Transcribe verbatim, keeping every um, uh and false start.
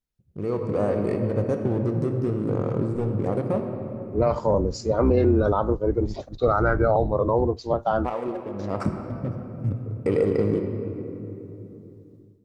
اللي هو بتبقى ال- النباتات وضد ضد ال- الزومبي، عارفها؟ لا خالص يا عم، ايه الالعاب الغريبه اللي انت بتقول عليها دي يا عمر؟ انا عمري ما سمعت عنها. هقول لك انا. ال ال ال